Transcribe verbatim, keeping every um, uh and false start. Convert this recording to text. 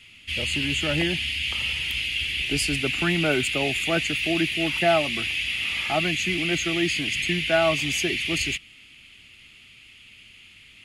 Y'all see this right here? This is the Primos, the old Fletcher forty-four caliber. I've been shooting this release since two thousand six. What's this?